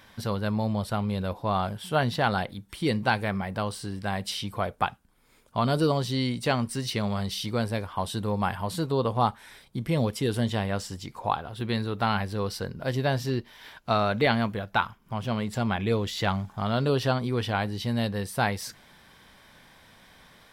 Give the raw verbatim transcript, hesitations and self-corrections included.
那时候我在 Momo 上面的话，算下来一片大概买到是大概七块半。好，那这东西像之前我们很习惯在好事多买，好事多的话一片我记得算下来要十几块了，所以变成说当然还是有省的，而且但是呃量要比较大，好像我们一次要买六箱，好，那六箱以我小孩子现在的 size